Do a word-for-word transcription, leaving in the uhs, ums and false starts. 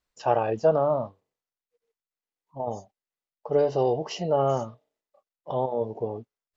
잘 알잖아. 어, 그래서 혹시나, 어, 그